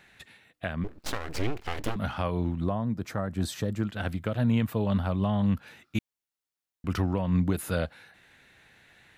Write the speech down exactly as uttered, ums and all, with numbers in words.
um, surgery. I don't know how long the charge is scheduled. Have you got any info on how long it's able to run with uh,